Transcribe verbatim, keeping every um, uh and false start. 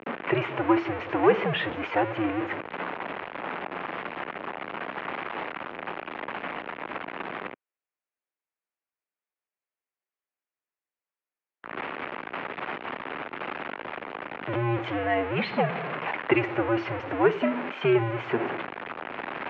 триста восемьдесят восемь шестьдесят девять. Винительная вишня триста восемьдесят восемь семьдесят.